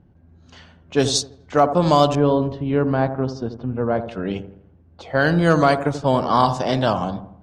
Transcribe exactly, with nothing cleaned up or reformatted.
Just drop a module into your macro system directory, turn your microphone off and on,